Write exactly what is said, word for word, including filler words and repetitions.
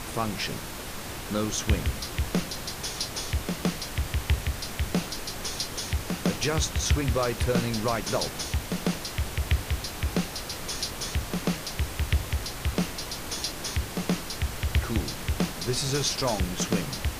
Function. No swings. Adjust swing by turning right knob. Cool. This is a strong swing.